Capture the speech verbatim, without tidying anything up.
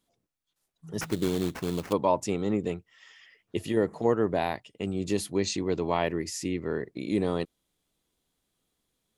This could be any team, a football team, anything. If you're a quarterback and you just wish you were the wide receiver, you know, and